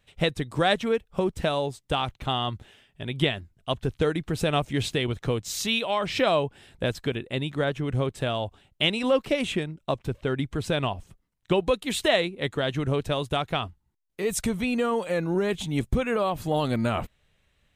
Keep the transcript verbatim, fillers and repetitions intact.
Head to graduate hotels dot com. And again, up to thirty percent off your stay with code C R Show. That's good at any Graduate Hotel, any location, up to thirty percent off. Go book your stay at graduate hotels dot com. It's Covino and Rich, and you've put it off long enough.